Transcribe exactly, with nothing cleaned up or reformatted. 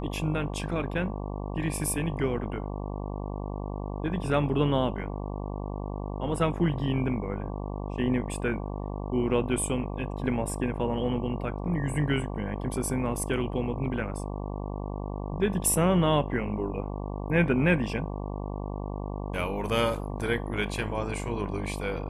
içinden çıkarken birisi seni gördü. Dedi ki sen burada ne yapıyorsun? Ama sen full giyindin böyle. Şeyini işte bu radyasyon etkili maskeni falan onu bunu taktın, yüzün gözükmüyor yani. Kimse senin asker olup olmadığını bilemez. Dedi ki sana ne yapıyorsun burada? Ne, de, ne diyeceksin? Ya orada direkt üreteceğim bahane şu olurdu işte,